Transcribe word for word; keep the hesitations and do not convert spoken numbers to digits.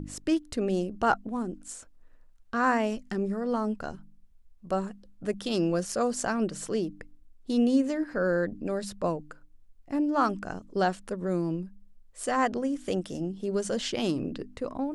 Speak to me but once. I am your Lanka." But the king was so sound asleep, he neither heard nor spoke, and Lanka left the room, sadly thinking he was ashamed to own